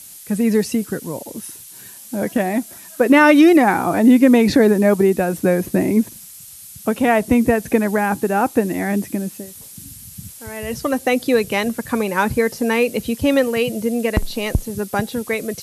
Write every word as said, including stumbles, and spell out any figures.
because these are secret rules. Okay? But now you know, and you can make sure that nobody does those things. Okay, I think that's going to wrap it up, and Erin's going to say... All right, I just want to thank you again for coming out here tonight. If you came in late and didn't get a chance, there's a bunch of great material